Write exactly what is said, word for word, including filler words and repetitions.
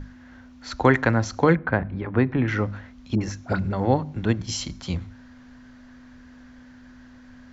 сколько насколько я выгляжу из одного до десяти